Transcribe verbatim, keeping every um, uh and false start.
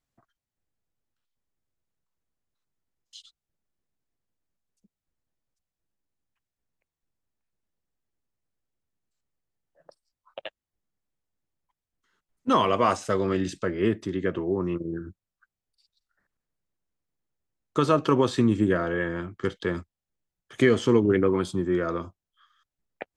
No, la pasta come gli spaghetti, i rigatoni. Cos'altro può significare per te? Perché io ho solo quello come significato.